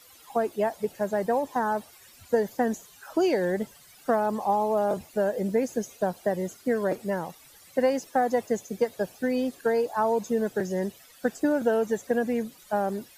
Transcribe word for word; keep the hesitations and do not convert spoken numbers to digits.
quite yet because I don't have the fence cleared from all of the invasive stuff that is here right now. Today's project is to get the three gray owl junipers in. For two of those, it's going to be um,